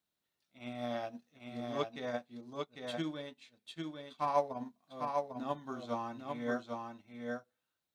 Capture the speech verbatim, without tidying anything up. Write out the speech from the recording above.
and and you look at you look at two inch two inch column column numbers on numbers on here.